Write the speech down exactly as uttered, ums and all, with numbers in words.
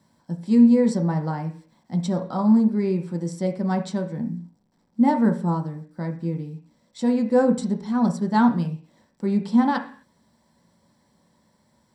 a few years of my life, and shall only grieve for the sake of my children." "Never, father," cried Beauty, "shall you go to the palace without me, for you cannot